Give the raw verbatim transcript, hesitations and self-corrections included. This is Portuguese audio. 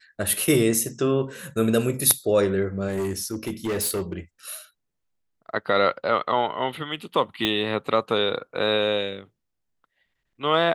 Acho que esse tu não me dá muito spoiler, mas o que que é sobre? Ah, cara, é, é um, é um filme muito top que retrata. é, não é